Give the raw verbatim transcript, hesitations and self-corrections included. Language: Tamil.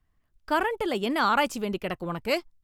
கரண்ட்டுல என்ன ஆராய்ச்சி வேண்டி கெடக்கு உனக்கு?